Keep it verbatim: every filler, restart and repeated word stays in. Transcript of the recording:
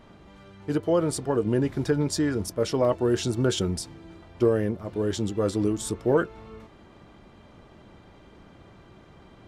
He deployed in support of many contingencies and special operations missions during Operations Resolute Support,